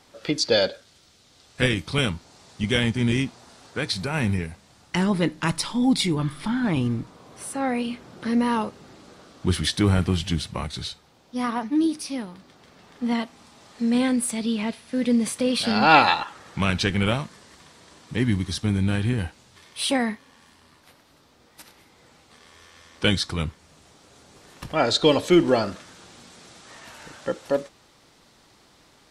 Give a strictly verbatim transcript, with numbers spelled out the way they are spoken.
Pete's dead. Hey, Clem, you got anything to eat? Beck's dying here. Alvin, I told you I'm fine. Sorry, I'm out. Wish we still had those juice boxes. Yeah, me too. That man said he had food in the station. Ah. Mind checking it out? Maybe we could spend the night here. Sure. Thanks, Clem. Alright, let's go on a food run. Burp, burp.